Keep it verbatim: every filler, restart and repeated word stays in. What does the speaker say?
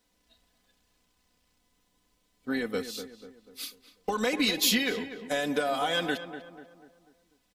Three of us. Or maybe it's you, and uh, I understand.